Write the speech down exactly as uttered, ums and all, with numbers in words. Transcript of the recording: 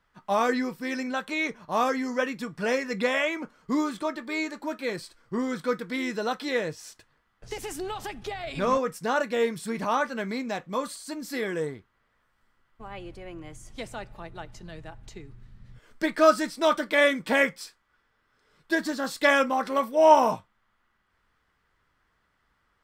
Are you feeling lucky? Are you ready to play the game? Who's going to be the quickest? Who's going to be the luckiest? This is not a game! No, it's not a game, sweetheart, and I mean that most sincerely. Why are you doing this? Yes, I'd quite like to know that too. Because it's not a game, Kate! This is a scale model of war!